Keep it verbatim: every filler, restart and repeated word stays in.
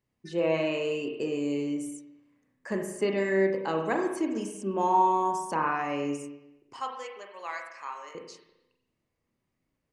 Jay is considered a relatively small size public liberal arts college.